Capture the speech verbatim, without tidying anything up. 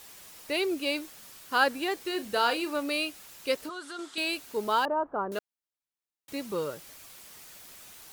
تٔمۍ گیٚوۍ ہادِیہ تہٕ دایہ ومے کیتھوزھم کے کمارا کانو تہِ بٲتھ۔